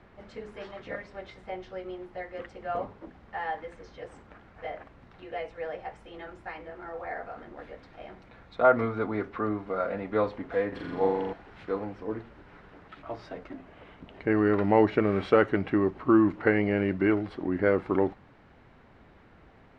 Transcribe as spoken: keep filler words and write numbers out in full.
two signatures, which essentially means they're good to go. Uh, this is just that you guys really have seen them, signed them, are aware of them, and we're good to pay them. So I'd move that we approve uh, any bills be paid to the Lowell Building Authority. I'll second. Okay, we have a motion and a second to approve paying any bills that we have for local.